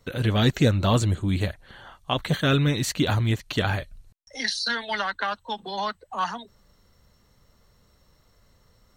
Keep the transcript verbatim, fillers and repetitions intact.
रिवायती अंदाज में हुई है। आपके ख्याल में इसकी अहमियत क्या है? इस मुलाकात को बहुत अहम